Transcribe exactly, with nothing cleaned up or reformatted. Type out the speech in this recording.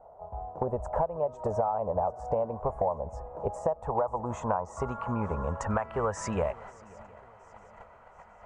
With its cutting-edge design and outstanding performance, it's set to revolutionize city commuting in Temecula, C A.